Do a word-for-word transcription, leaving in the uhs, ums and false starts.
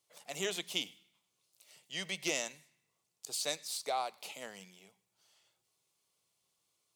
And here's a key. You begin to sense God carrying you